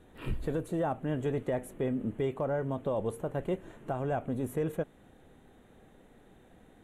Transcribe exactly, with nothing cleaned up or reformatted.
সেটা হচ্ছে যে আপনার যদি ট্যাক্স পে পে করার মতো অবস্থা থাকে তাহলে আপনি যদি সেলফ